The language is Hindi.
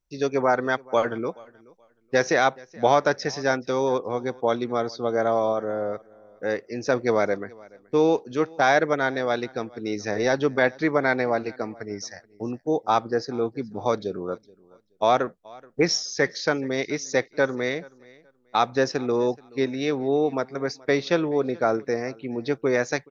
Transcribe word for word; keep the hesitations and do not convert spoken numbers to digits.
चीजों के बारे में आप पढ़ लो। जैसे आप बहुत अच्छे से जानते हो होगे पॉलीमर्स वगैरह और अ, इन सब के बारे में। तो जो टायर बनाने वाली कंपनीज है या जो बैटरी बनाने वाली कंपनीज है, उनको आप जैसे लोगों की बहुत जरूरत है। और इस सेक्शन में, इस सेक्टर में आप जैसे लोगों के लिए वो मतलब स्पेशल वो निकालते हैं कि मुझे कोई ऐसा